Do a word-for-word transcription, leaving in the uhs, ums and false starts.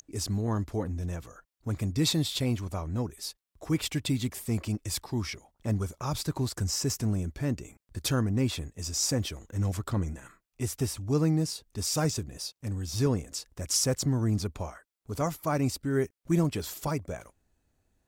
is more important than ever. When conditions change without notice, quick strategic thinking is crucial. And with obstacles consistently impending, determination is essential in overcoming them. It's this willingness, decisiveness, and resilience that sets Marines apart. With our fighting spirit, we don't just fight battles.